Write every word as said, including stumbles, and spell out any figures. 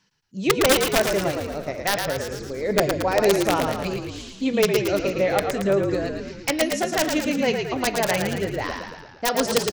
You may question like, okay, that person's weird. Like, why they spot me? You may think, okay, they're up to no good. And then sometimes you think like, oh my god, I needed that. That was just